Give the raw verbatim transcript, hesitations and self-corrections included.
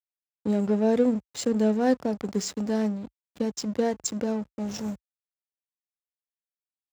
Я говорю: все, давай, как бы до свидания. Я тебя от тебя ухожу.